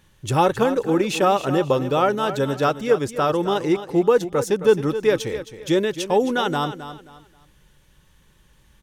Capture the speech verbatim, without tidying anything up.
ઝારખંડ, ઓડિશા અને બંગાળના જનજાતીય વિસ્તારોમાં એક ખૂબ જ પ્રસિદ્ધ નૃત્ય છે જેને છઉના નામથી